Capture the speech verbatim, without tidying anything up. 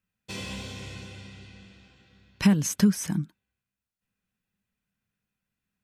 Pälstussen.